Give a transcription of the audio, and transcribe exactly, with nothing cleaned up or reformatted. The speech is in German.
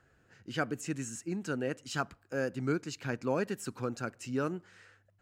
ich habe jetzt hier dieses Internet, ich habe äh, die Möglichkeit, Leute zu kontaktieren,